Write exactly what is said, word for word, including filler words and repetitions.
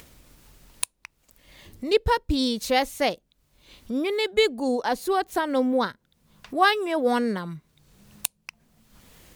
Nnipa pii kyerɛ sɛ nwene bi gu asuotanɔ mu a wɔnwe wɔn nam.